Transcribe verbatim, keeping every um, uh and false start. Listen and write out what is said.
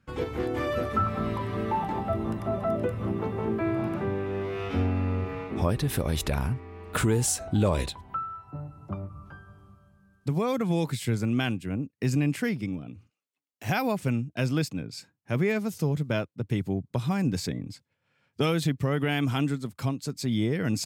Heute für euch da Chris Lloyd. The world of orchestras and management is an intriguing one. How often, as listeners, have we ever thought about the people behind the scenes? Those who program hundreds of concerts a year and